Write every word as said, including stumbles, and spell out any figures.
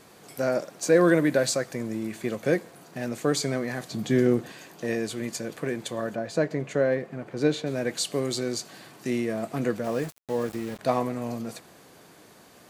The, today we're going to be dissecting the fetal pig, and the first thing that we have to do is we need to put it into our dissecting tray in a position that exposes the uh, underbelly, or the abdominal and the th